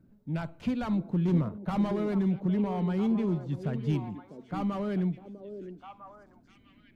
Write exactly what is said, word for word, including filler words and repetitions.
na kila mkulima. Kama wewe ni mkulima wa mahindi ujisajili. Kama wewe ni